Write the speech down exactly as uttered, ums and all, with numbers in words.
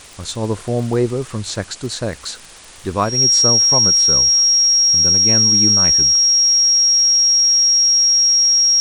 I saw the form waver from sex to sex, dividing itself from itself, and then again reunited.